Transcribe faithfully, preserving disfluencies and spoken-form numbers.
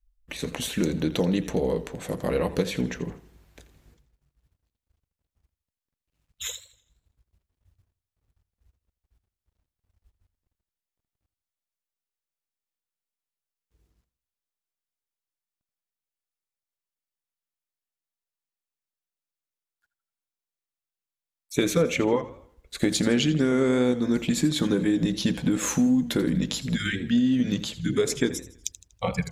Qu'ils ont plus le- de temps libre pour, euh, pour faire parler leur passion, tu vois. C'est ça, tu vois. Parce que t'imagines, euh, dans notre lycée, si on avait une équipe de foot, une équipe de rugby, une équipe de basket. Ah, t'es